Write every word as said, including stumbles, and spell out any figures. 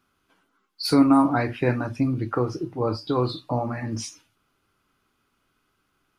So now I fear nothing because it was those omens.